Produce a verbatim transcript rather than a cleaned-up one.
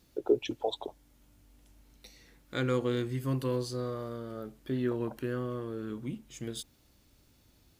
Comme tu le penses, quoi. Alors, euh, vivant dans un pays européen, euh, oui, je me